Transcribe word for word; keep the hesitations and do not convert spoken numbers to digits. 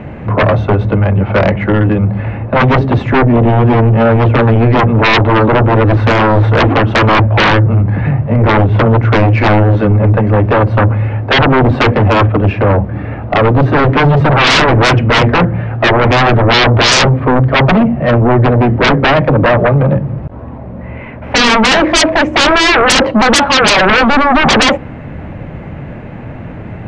processed and manufactured and, and I guess distributed, and, and I guess Remy, you get involved in a little bit of the sales efforts on that part and, and go to some of the trade shows and, and things like that. So that'll be the second half of the show. Uh, but this is Business and Home with Reg Baker. Uh, we're here at the Wild Dog Food Company, and we're going to be right back in about one minute. For very first summer, Reg Baker, we're going to do the best.